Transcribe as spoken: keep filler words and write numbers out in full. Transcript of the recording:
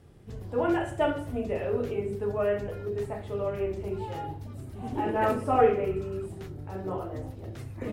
The one that stumps me though is the one with the sexual orientation. And I'm sorry ladies, I'm not a lesbian.